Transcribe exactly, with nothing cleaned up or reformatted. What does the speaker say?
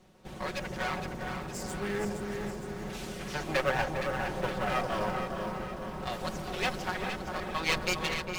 Or they've been drowned, they've been drowned. This is weird. This has never happened, never happened. Uh-oh. Uh, what's, do we have a timer? Oh, yeah, eight minutes.